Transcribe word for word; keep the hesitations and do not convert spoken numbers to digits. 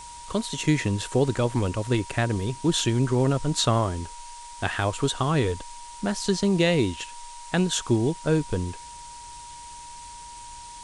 Constitutions for the government of the Academy were soon drawn up and signed. The house was hired, masters engaged, and the school opened.